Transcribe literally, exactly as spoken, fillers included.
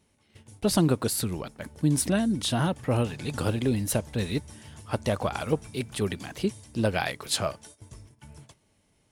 प्रसङ्गको सुरुवातमा क्विन्सल्यान्ड, जहाँ प्रहरीले घरेलु हिंसा प्रेरित हत्याको आरोप एक जोडीमाथि लगाएको छ।